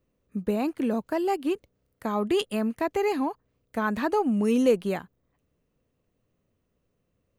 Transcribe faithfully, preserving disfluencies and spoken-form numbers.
Bank locker ᱞᱟᱹᱜᱤᱫ ᱠᱟᱹᱣᱰᱤ ᱮᱢ ᱠᱟᱛᱮ ᱨᱮᱦᱚᱸ ᱠᱟᱸᱫᱷᱟ ᱫᱚ ᱢᱟᱹᱭᱞᱟᱹ ᱜᱮᱭᱟ ᱾